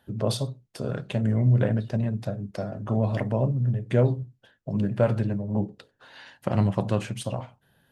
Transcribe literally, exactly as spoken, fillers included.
اتبسط كام يوم، والأيام التانية أنت أنت جوه هربان من الجو ومن البرد اللي موجود. فأنا ما أفضلش بصراحة.